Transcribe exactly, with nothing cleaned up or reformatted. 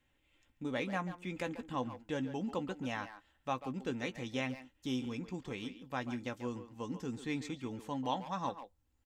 mười bảy năm chuyên canh quýt hồng trên bốn công đất nhà, và cũng từng ấy thời gian, chị Nguyễn Thu Thủy và nhiều nhà vườn vẫn thường xuyên sử dụng phân bón hóa học.